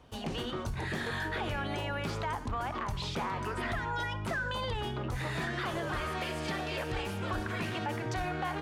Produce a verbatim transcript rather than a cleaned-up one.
T V. I only wish that boy I'd shag was hung like Tommy Lee. I'm a MySpace junkie, a Facebook freak. If I could turn back